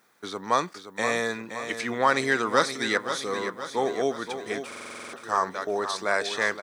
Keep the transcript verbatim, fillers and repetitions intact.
There's a month, and if you want to hear the rest of the episode, go over to patreon dot com forward slash champion.